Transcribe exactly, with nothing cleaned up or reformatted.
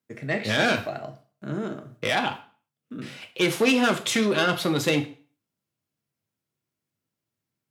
The connection yeah. file. Oh. Yeah. Hmm. If we have two apps on the same